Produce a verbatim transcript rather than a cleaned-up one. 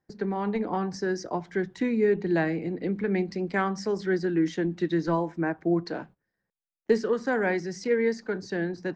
demanding answers after a two-year delay in implementing Council's resolution to dissolve MapWater. This also raises serious concerns that